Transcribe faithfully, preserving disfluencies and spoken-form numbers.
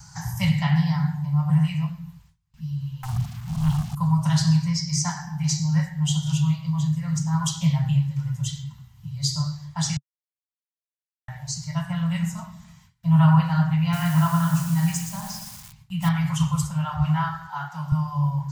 cercanía que no ha perdido y, y cómo transmites esa desnudez. Nosotros hoy hemos sentido que estábamos en la piel de Lorenzo Silva y esto ha sido. Así que gracias, Lorenzo, enhorabuena a la premiada, enhorabuena a los finalistas y también, por supuesto, enhorabuena a todo